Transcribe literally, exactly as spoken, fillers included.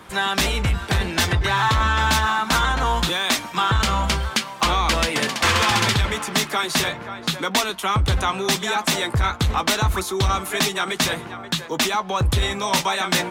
Na mi di penna mi dia mano, mano. Oh yeah. Me me to me can share. Me born a trumpet a movie at yanka. I better for so I'm feeling ya me che. Opia bonte no buy a men.